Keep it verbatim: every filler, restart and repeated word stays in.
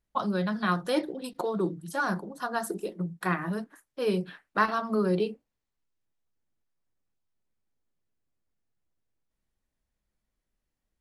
Mọi người năm nào Tết cũng đi cô đủ thì chắc là cũng tham gia sự kiện đủ cả thôi. Thì ba năm người đi.